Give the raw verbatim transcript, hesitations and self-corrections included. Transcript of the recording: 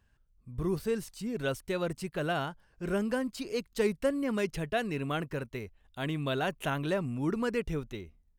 ब्रुसेल्सची रस्त्यावरची कला रंगांची एक चैतन्यमय छटा निर्माण करते आणि मला चांगल्या मूडमध्ये ठेवते.